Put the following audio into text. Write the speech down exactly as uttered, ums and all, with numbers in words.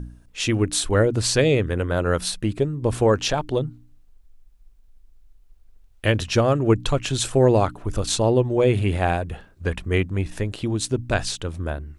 She would swear the same, in a manner of speaking, before chaplain. And John would touch his forelock with a solemn way he had, that made me think he was the best of men.